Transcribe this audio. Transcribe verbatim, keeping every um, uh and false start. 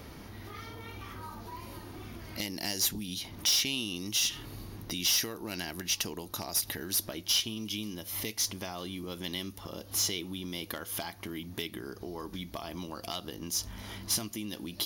And as we change these short-run average total cost curves by changing the fixed value of an input, say we make our factory bigger or we buy more ovens, something that we